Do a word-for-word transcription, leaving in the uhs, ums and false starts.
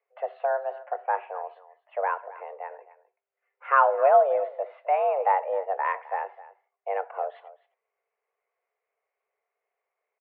to service professionals throughout the pandemic? How will you sustain that ease of access in a post